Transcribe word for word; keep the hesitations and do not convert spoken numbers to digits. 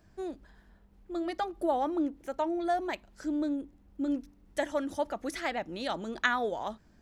มึงไม่ต้องกลัวว่ามึงจะต้องเริ่มใหม่คือมึงมึงจะทนคบกับผู้ชายแบบนี้หรอมึงเอาหรอ